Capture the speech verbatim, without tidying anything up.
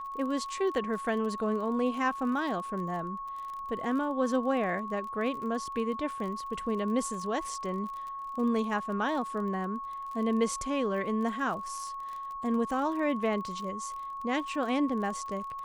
It was true that her friend was going only half a mile from them, but Emma was aware that great must be the difference between a Missus Weston, only half a mile from them, and a Miss Taylor in the house, and with all her advantages, natural and domestic,